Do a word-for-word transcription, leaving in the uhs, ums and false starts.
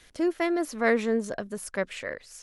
Two famous versions of the scriptures.